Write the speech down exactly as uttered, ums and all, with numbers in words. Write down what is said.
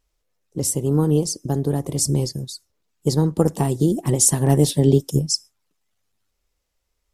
Les cerimònies van durar tres mesos i es van portar allí a les sagrades relíquies.